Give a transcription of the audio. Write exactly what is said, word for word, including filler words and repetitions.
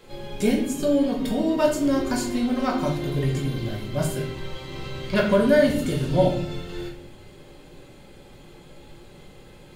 伝送の討伐の証というものが獲得できるようになります。これなんですけれども、